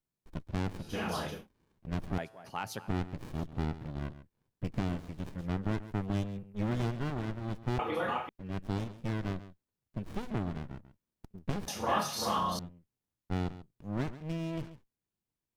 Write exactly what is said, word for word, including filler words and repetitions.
Just like, like classic. Because you just remember it from when you were younger, whenever it was popular, and that's all you care to consume or whatever. This rock song, Britney